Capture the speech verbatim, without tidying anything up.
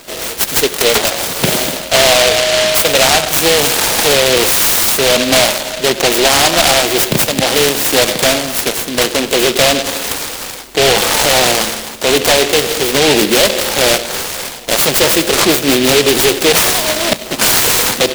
sequela. Uh, jsem rád, že jsem byl pozván a že jsme se mohli s Jarkem, s tím velkým kazatelem, po uh, tolika letech znovu vidět. Uh, já jsem se asi trochu změnil, bych řekl.